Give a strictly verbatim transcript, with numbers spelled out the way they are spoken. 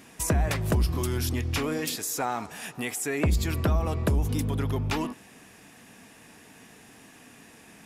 Serek w łóżku, już nie czuję się sam. Nie chcę iść już do lodówki po drugą but.